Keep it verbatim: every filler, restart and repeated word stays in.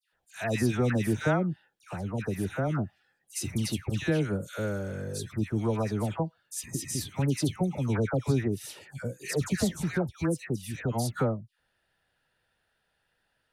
à des hommes, à des femmes, par exemple à des femmes, c'est une question piège, euh, souhaitez-vous avoir des enfants? C'est, c'est, ce sont des questions qu'on ne devrait pas poser. Euh, est-ce que tu as souffert, toi, de cette différence-là?